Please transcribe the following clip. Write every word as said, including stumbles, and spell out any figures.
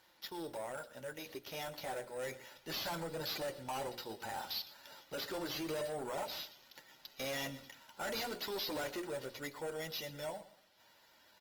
toolbar, and underneath the CAM category, this time we're going to select Model Toolpaths. Let's go with Z-Level Rough, and I already have a tool selected. We have a three-quarter inch end mill,